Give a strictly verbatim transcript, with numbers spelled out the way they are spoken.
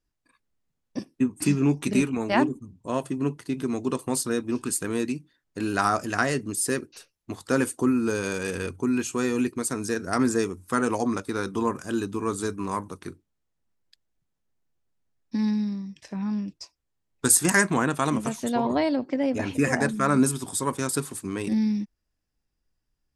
في في بنوك كتير بجد؟ موجودة. اه في بنوك كتير موجودة في مصر، هي البنوك الإسلامية دي. الع... العائد مش ثابت، مختلف كل آه، كل شوية يقول لك مثلا زاد، عامل زي فرق العملة كده، الدولار قل الدولار زاد النهاردة كده. امم فهمت. بس في حاجات معينة فعلا ما فيهاش بس لو خسارة. والله لو كده يبقى يعني في حلو حاجات فعلا قوي. نسبة الخسارة فيها صفر في المية. امم